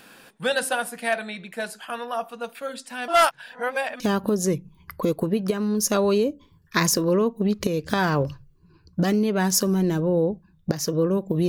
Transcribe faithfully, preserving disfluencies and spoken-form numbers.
Renaissance Academy because subhanallah for the first time yakoze kwe kubijja mu nsawo ye asobole okubiteeka awo banne basoma nabo basobole okubi